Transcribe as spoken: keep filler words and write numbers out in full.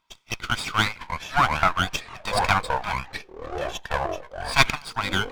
interest rate or coverage discount point. Seconds later,